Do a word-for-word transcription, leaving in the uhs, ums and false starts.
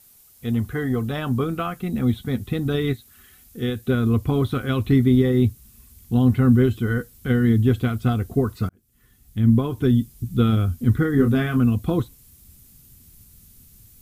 in Imperial Dam boondocking, and we spent ten days at uh, La Posa L T V A long-term visitor area just outside of Quartzsite. And both the, the Imperial Dam and La Posa